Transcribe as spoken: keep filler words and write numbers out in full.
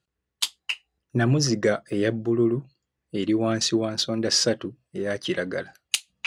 Nnamuziga eya bbululu eri wansi wa nsonda ssatu eya kiragala.